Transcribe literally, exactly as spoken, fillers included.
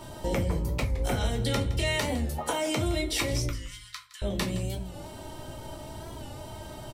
I don't care. Are you interested? Tell me.